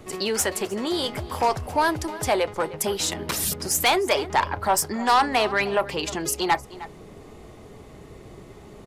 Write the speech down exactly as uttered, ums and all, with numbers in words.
use a technique called quantum teleportation to send data across non-neighboring locations in a